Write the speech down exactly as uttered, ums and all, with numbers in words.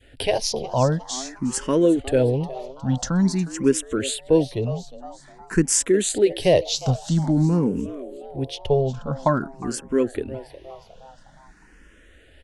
Castle Arch, whose hollow tone returns each whisper spoken, could scarcely catch the feeble moan which told her heart was broken.